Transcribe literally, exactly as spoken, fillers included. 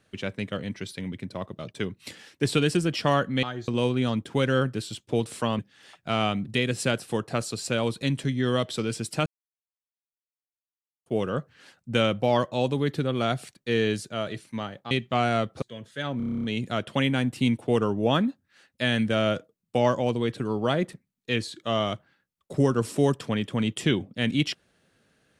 which I think are interesting and we can talk about too. This, so this is a chart made slowly on Twitter. This is pulled from um, data sets for Tesla sales into Europe. So this is Tesla quarter. The bar all the way to the left is, uh, if my made by uh, don't fail me, uh, twenty nineteen quarter one, and the bar all the way to the right is uh, quarter four twenty twenty-two, and each